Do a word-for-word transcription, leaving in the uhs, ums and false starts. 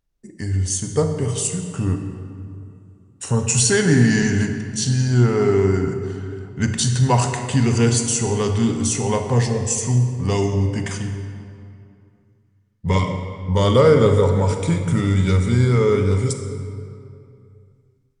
Et elle s'est aperçue que, enfin, tu sais, les, les petits, euh, les petites marques qu'il reste sur la, deux- sur la page en dessous, là où t'écris. Bah, bah là, elle avait remarqué qu'il y avait, euh, il y avait